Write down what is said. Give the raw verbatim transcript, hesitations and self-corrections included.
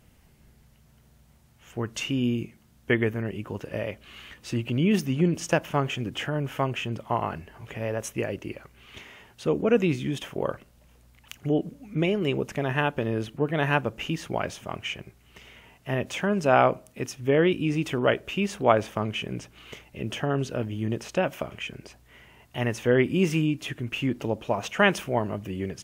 for t bigger than or equal to a. So you can use the unit step function to turn functions on. Okay, that's the idea. So what are these used for? Well, mainly what's going to happen is we're going to have a piecewise function. And it turns out it's very easy to write piecewise functions in terms of unit step functions. And it's very easy to compute the Laplace transform of the unit